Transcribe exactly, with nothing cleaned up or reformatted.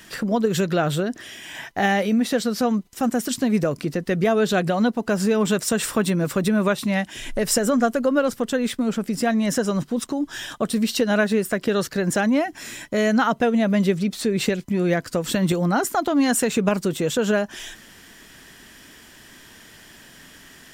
młodych żeglarzy i myślę, że to są fantastyczne widoki. Te, te białe żagle, one pokazują, że w coś wchodzimy. Wchodzimy właśnie w sezon, dlatego my rozpoczęliśmy już oficjalnie sezon w Pucku. Oczywiście na razie jest takie rozkręcanie, no a pełnia będzie w lipcu i sierpniu, jak to wszędzie u nas. Natomiast ja się bardzo cieszę, że